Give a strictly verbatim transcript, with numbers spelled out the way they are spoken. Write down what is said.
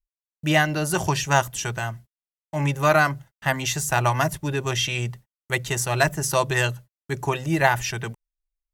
بی اندازه خوشوقت شدم. امیدوارم همیشه سلامت بوده باشید و کسالت سابق به کلی رفع شده بود.